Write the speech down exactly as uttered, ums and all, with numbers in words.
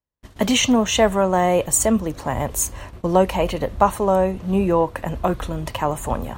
Additional Chevrolet assembly plants were located at Buffalo, New York, and Oakland, California.